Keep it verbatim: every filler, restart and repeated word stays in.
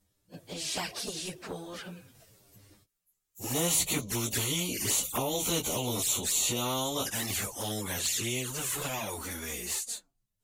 Jackie geboren. Neske Boudry is altijd al een sociale en geëngageerde vrouw geweest.